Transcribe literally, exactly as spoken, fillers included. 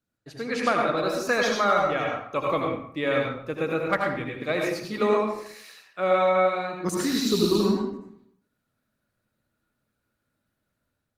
Ich bin gespannt, aber das ist ja schon mal, ja, doch komm, wir, das, das packen wir, die dreißig Kilo. Äh, Was kriege ich zur Belohnung?